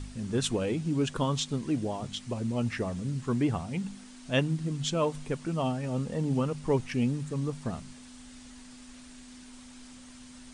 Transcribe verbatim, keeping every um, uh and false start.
In this way he was constantly watched by Moncharmin from behind, and himself kept an eye on anyone approaching from the front.